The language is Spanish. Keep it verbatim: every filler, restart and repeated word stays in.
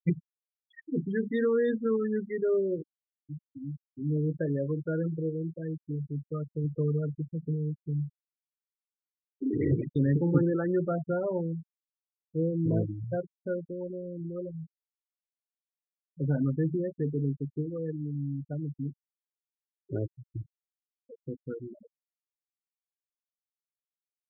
Yo quiero eso, yo quiero. Me gustaría contar en preguntas y que justo hacen todos los artistas que me dicen. Tiene como el del año pasado, fue más carta de todos los Lola. O sea, no sé si este, pero el que estuvo en Sam Smith. Ese fue el